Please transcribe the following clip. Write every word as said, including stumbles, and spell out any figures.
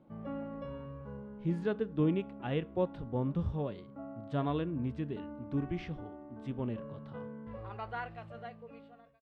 হিজড়াদের দৈনিক আয়ের পথ বন্ধ হওয়ায় জানালেন নিজেদের দুর্বিষহ জীবনের কথা। আমরা যার কাছে যাই কমিশনার